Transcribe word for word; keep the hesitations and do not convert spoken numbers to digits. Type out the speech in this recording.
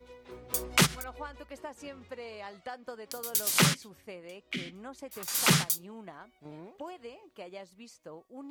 Bueno, Juan, tú que estás siempre al tanto de todo lo que sucede, que no se te escapa ni una, ¿Mm? Puede que hayas visto un